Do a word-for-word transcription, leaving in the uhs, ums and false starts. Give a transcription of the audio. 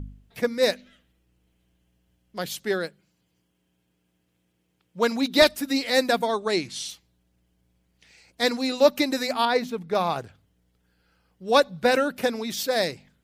commit my spirit. When we get to the end of our race and we look into the eyes of God, what better can we say